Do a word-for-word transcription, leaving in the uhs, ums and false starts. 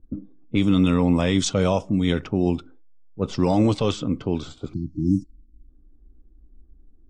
even in their own lives, how often we are told what's wrong with us and told us to do.